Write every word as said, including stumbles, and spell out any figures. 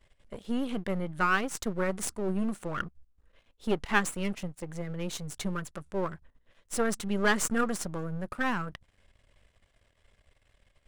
that he had been advised to wear the school uniform. He had passed the entrance examinations two months before, so as to be less noticeable in the crowd.